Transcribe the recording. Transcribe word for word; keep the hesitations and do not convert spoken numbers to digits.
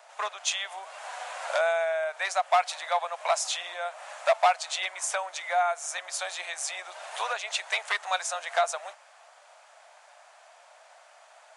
produtivo, é, desde a parte de galvanoplastia, da parte de emissão de gases, emissões de resíduos, tudo a gente tem feito uma lição de casa muito